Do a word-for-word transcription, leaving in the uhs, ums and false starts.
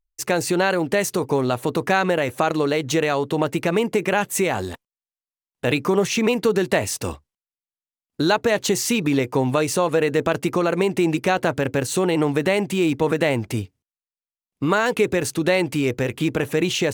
Scansionare un testo con la fotocamera e farlo leggere automaticamente grazie al riconoscimento del testo. L'app è accessibile con VoiceOver ed è particolarmente indicata per persone non vedenti e ipovedenti, ma anche per studenti e per chi preferisce